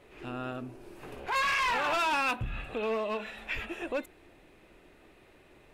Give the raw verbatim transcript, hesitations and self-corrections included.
Um. Ah! Oh. What's